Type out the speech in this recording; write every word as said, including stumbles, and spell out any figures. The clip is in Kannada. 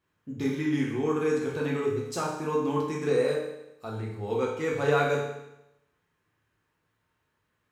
ಡೆಲ್ಲಿಲಿ ರೋಡ್ ರೇಜ್ ಘಟನೆಗಳು ಹೆಚ್ಚಾಗ್ತಿರೋದ್ ನೋಡ್ತಿದ್ರೆ ಅಲ್ಲಿಗ್ ಹೋಗಕ್ಕೇ ಭಯ ಆಗತ್.